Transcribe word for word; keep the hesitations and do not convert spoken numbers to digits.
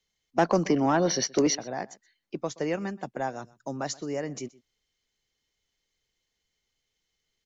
Va continuar els estudis sagrats i posteriorment a Praga, on va estudiar enginyeria.